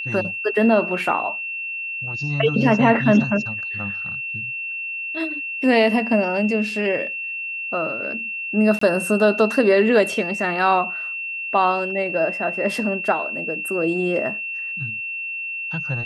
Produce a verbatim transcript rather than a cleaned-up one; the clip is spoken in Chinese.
粉对，丝真的不少，我之前都是所以大在 家可 B 能站上看到他。对，对他可能就是呃那个粉丝都都特别热情，想要帮那个小学生找那个作业。嗯，他可能。